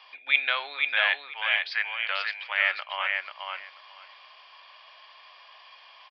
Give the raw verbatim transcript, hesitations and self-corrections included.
We know we that know Williamson does plan on on